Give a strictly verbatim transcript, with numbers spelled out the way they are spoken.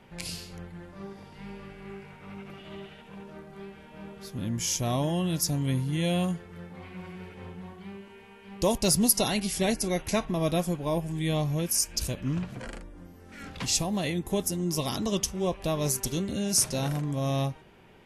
Müssen wir eben schauen. Jetzt haben wir hier... Doch, das müsste eigentlich vielleicht sogar klappen, aber dafür brauchen wir Holztreppen. Ich schaue mal eben kurz in unsere andere Truhe, ob da was drin ist. Da haben wir